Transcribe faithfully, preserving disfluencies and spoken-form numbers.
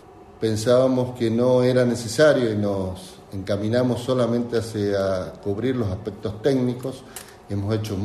Pensábamos que no era necesario y nos encaminamos solamente hacia cubrir los aspectos técnicos. Hemos hecho